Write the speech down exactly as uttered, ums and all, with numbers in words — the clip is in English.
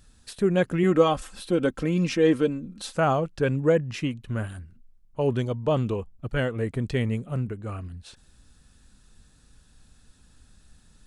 To Nekhludoff stood a clean-shaven, stout, and red-cheeked man, holding a bundle apparently containing undergarments.